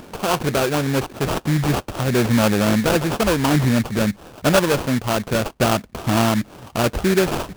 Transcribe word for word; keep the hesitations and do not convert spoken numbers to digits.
talk about one of the most prestigious titles in all the land. But I just want to remind you once again, another wrestling podcast dot com. Uh, tweet us,